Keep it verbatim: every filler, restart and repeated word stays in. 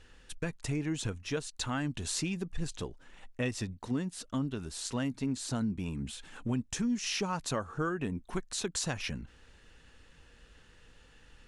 Spectators have just time to see the pistol as it glints under the slanting sunbeams when two shots are heard in quick succession.